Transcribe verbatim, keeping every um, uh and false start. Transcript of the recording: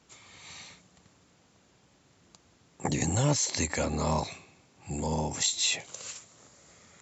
двенадцатый канал новости